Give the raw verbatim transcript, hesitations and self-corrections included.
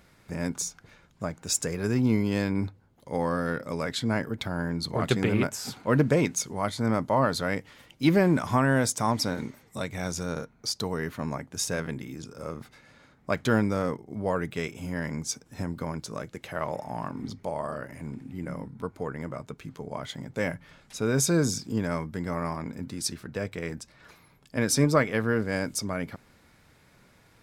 events like the State of the Union or election night returns, watching or debates. them at, or debates, watching them at bars, right? Even Hunter S. Thompson like has a story from like the seventies of like during the Watergate hearings, him going to like the Carroll Arms bar and, you know, reporting about the people watching it there. So this is, you know, been going on in D C for decades. And it seems like every event somebody comes